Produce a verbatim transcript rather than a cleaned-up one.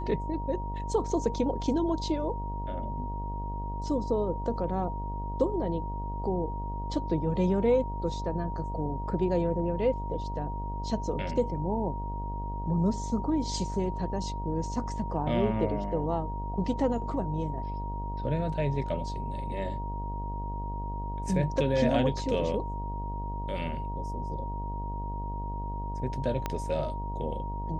てそうそうそう、気も気の持ちよう、うん、そうそう、だからどんなにこうちょっとヨレヨレっとしたなんかこう首がヨレヨレっとしたシャツを着てても、うん、ものすごい姿勢正しくサクサク歩いてる人は小汚くは見えない。それは大事かもしれないね。スウェットで歩くと、うん、そうそうそう。スウェットで歩くとさ、こう、うん、